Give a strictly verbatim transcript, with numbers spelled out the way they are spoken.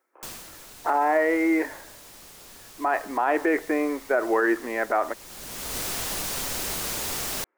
I, my, my big thing that worries me about